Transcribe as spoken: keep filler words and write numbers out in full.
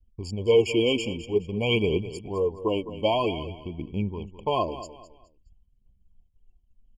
His negotiations with the natives were of great value to the English cause.